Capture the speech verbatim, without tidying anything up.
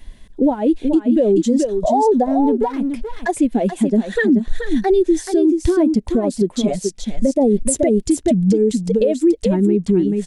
Why, Why it bulges, it bulges all down all the back, down back, as if I as had if a hand, and it is so tight, so tight across, across the chest, chest that I expect it to burst every time I breathe.